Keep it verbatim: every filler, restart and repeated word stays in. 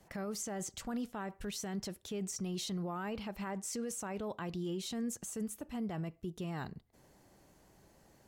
Coe says twenty-five percent of kids nationwide have had suicidal ideations since the pandemic began.